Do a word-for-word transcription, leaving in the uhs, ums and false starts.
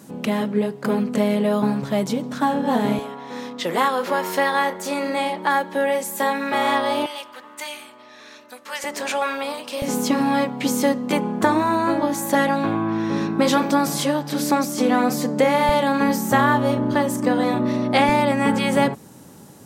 Câble quand elle rentrait du travail. Je la revois faire à dîner, appeler sa mère et l'écouter, nous poser toujours mille questions et puis se détendre au salon. Mais j'entends surtout son silence d'elle, on ne savait presque rien. Elle ne disait